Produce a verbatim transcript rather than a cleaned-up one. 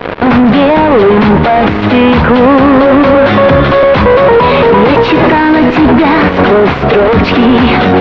Белым по стеклу я читала тебя сквозь строчки.